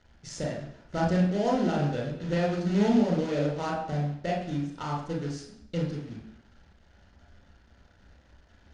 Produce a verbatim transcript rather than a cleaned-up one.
He said that in all London there was no more loyal heart than Becky's after this interview.